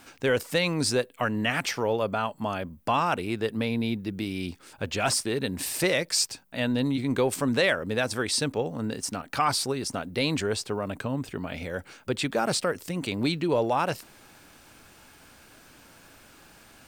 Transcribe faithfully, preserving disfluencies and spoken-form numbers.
There are things that are natural about my body that may need to be adjusted and fixed, and then you can go from there. I mean, that's very simple, and it's not costly. It's not dangerous to run a comb through my hair, but you've got to start thinking. We do a lot of